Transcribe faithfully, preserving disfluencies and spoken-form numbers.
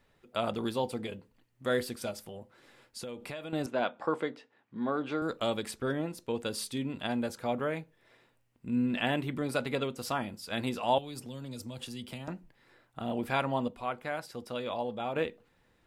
Uh, the results are good. Very successful. So Kevin is that perfect merger of experience, both as student and as cadre. And he brings that together with the science. And he's always learning as much as he can. Uh, we've had him on the podcast. He'll tell you all about it.